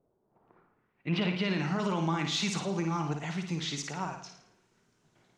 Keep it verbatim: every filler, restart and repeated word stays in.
And yet again, in her little mind, she's holding on with everything she's got.